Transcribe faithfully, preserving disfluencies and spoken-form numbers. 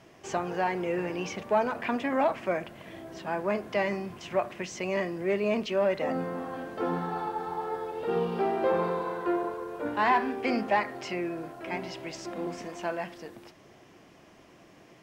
Songs I knew, and he said, why not come to Rockford? So I went down to Rockford singing and really enjoyed it. I haven't been back to Canterbury School since I left it.